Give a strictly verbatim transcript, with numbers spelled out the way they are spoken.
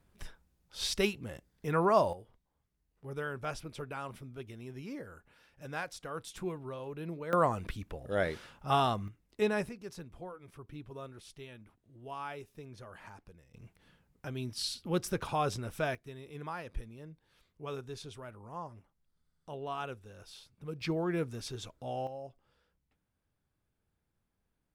statement in a row where their investments are down from the beginning of the year. And that starts to erode and wear on people. Right. Um, and I think it's important for people to understand why things are happening. I mean, what's the cause and effect? And in my opinion, whether this is right or wrong, a lot of this, the majority of this is all